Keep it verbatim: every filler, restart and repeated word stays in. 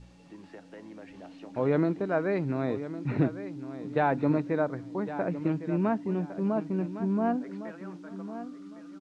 Obviamente la D no es. Obviamente la D no es. Ya, yo me sé la respuesta. Si no estoy mal, si no estoy mal, si no estoy mal.